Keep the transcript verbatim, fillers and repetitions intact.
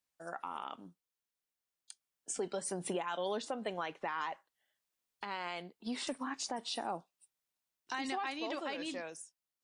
um, Sleepless in Seattle or something like that. And you should watch that show. I know. I need to, I need, shows.